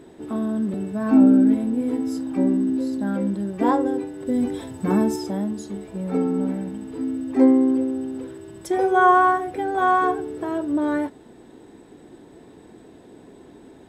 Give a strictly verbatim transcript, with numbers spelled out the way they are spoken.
On devouring its host, I'm developing my sense of humor, till I can laugh at my